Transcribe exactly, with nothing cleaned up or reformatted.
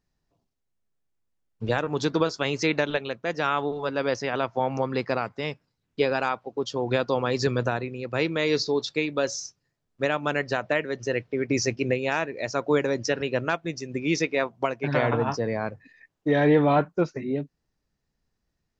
यार मुझे तो बस वहीं से ही डर लगने लगता है जहां वो मतलब ऐसे वाला फॉर्म वॉर्म लेकर आते हैं कि अगर आपको कुछ हो गया तो हमारी जिम्मेदारी नहीं है। भाई मैं ये सोच के ही बस मेरा मन हट जाता है एडवेंचर एक्टिविटी से कि नहीं यार ऐसा कोई एडवेंचर नहीं करना अपनी जिंदगी से, क्या बढ़ के क्या हाँ हाँ, एडवेंचर यार। यार ये बात तो सही है।